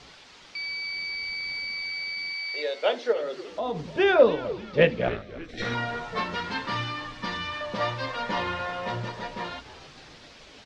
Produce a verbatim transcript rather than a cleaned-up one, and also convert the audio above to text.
The Adventures of Bill Tidgum.